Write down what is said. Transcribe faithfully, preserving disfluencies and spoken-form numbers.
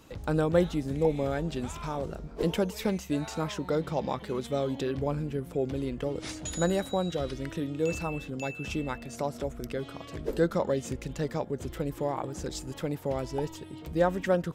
and they were made using normal engines to power them. In twenty twenty, the international go-kart market was valued at one hundred four million dollars. Many F one drivers, including Lewis Hamilton and Michael Schumacher, started off with go-karting. Go-kart races can take upwards of twenty-four hours, such as the twenty-four hours of Italy. The average rental